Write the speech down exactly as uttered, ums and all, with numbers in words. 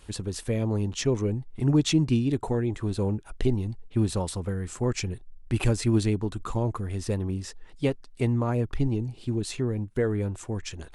of his family and children, in which indeed, according to his own opinion, he was also very fortunate, because he was able to conquer his enemies, yet, in my opinion, he was herein very unfortunate.